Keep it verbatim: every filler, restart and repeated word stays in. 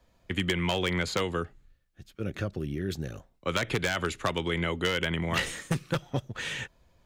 Have you been mulling this over? It's been a couple of years now. Well, that cadaver's probably no good anymore. No.